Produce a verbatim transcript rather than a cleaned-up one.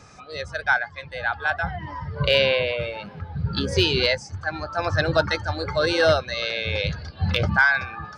muy de cerca a la gente de La Plata. Eh, y sí, es, estamos, estamos en un contexto muy jodido donde están